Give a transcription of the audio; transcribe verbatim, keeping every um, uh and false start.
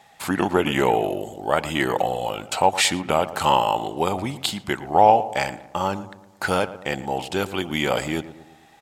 Freedom Radio, right here on talk shoe dot com, where we keep it raw and uncut, and most definitely we are here